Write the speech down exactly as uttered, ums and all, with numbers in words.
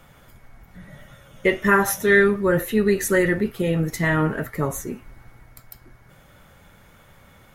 It passed through what a few weeks later became the town of Kelsey.